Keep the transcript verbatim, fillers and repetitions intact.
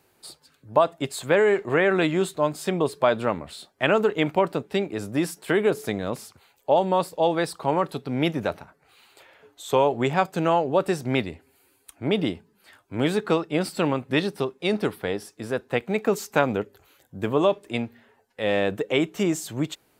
but it's very rarely used on cymbals by drummers. Another important thing is these triggered signals almost always convert to the MIDI data. So we have to know what is MIDI. MIDI, Musical Instrument Digital Interface, is a technical standard developed in uh, the eighties which